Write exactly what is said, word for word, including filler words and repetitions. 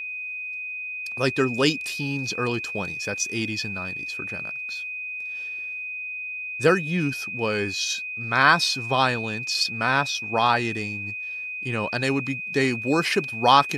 like their late teens, early twenties. That's eighties and nineties for Gen X. Their youth was mass violence, mass rioting, you know, and they would be, they worshipped rock